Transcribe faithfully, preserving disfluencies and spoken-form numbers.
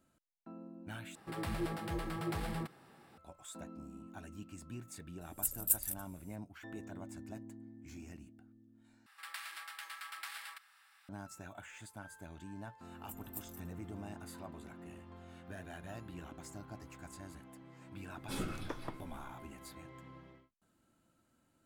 Náš jako ostatní, ale díky sbírce Bílá pastelka se nám v něm už dvacet pět let žije líp. čtrnáctého až šestnáctého října a podpořte nevidomé a slabozraké. w w w tečka bílá pastelka tečka cé zet. Bílá pastelka pomáhá vidět svět.